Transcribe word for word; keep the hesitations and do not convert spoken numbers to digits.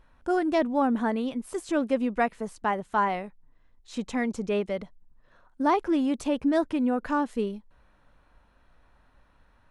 Go and get warm, honey, and sister'll give you breakfast by the fire. She turned to David. Likely you take milk in your coffee.